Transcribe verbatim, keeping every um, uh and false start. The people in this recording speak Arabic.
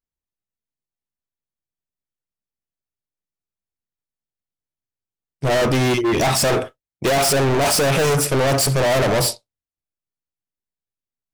اه دي احسن، دي احسن احسن حتت في الواتس في العالم اصلا.